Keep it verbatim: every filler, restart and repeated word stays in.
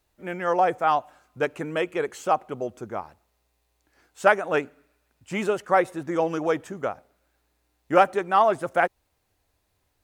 in your life out that can make it acceptable to God. Secondly, Jesus Christ is the only way to God. You have to acknowledge the fact